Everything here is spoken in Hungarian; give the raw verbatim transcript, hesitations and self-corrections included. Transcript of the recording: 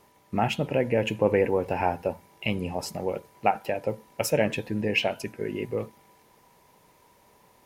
Másnap reggel csupa vér volt a háta, ennyi haszna volt, látjátok, a szerencsetündér sárcipőjéből.